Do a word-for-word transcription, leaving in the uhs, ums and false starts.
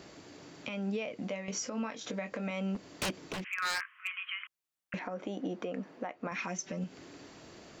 and yet there is so much to recommend it if you are religious, healthy eating like my husband.